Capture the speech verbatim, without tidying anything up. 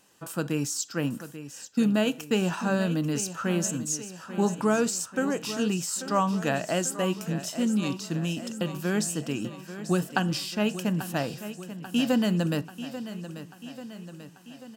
for their strength, who make their home in His presence, will grow spiritually stronger as they continue to meet adversity with unshaken faith, even in the midst.